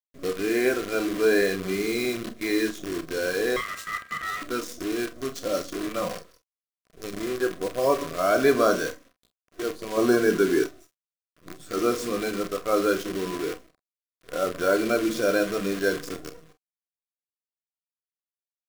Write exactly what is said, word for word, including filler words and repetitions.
बगैर क़ल्बे नींद के सो जाए से कुछ हासिल ना हो। नींद जब बहुत गालिब आ जाए कि अब संभाले नहीं तबीयत, सदस्य होने का तकाजा शुरू हो गया, आप जागना भी चाह रहे हैं तो नहीं जाग सकते।